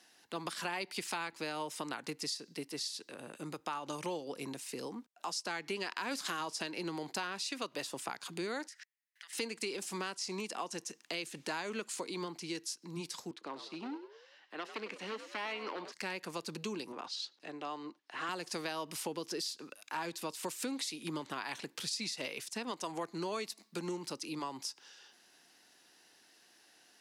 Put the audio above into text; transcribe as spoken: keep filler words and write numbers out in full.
dan begrijp je vaak wel van, nou, dit is, dit is uh, een bepaalde rol in de film. Als daar dingen uitgehaald zijn in een montage, wat best wel vaak gebeurt, dan vind ik die informatie niet altijd even duidelijk voor iemand die het niet goed kan zien. En dan vind ik het heel fijn om te kijken wat de bedoeling was. En dan haal ik er wel bijvoorbeeld eens uit wat voor functie iemand nou eigenlijk precies heeft. Hè? Want dan wordt nooit benoemd dat iemand